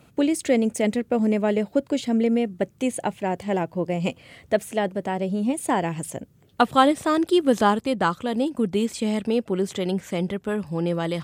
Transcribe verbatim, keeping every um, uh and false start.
Police training centre पर होने वाले खुदकुश हमले में बत्तीस अफराद हलाक हो गए हैं। तफसीलात बता रही हैं सारा हसन। अफगानिस्तान की वजारत दाखिला ने गुर्दीज शहर में पुलिस ट्रेनिंग सेंटर पर होने वाले